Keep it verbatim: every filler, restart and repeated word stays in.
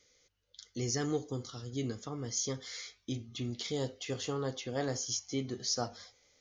Les amours contrariés d'un pharmacien et d'une créature surnaturelle assistée de sa